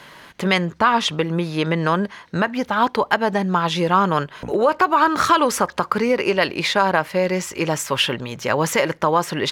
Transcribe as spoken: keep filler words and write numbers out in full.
ثمانية عشر بالمئة منهم ما بيتعاطوا أبدا مع جيرانهم. وطبعا خلص التقرير إلى الإشارة فارس إلى السوشيال ميديا، وسائل التواصل